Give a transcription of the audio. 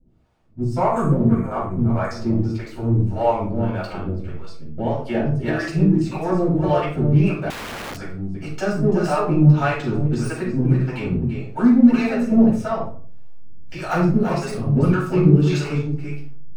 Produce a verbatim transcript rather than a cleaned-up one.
The sovereign woman who likes to takes a long, long time to listening. Well, yeah, yeah, it's core quality for being that. It does it without being tied to a specific movement of the game, the game, or even the game itself. The idea of this wonderfully delicious cake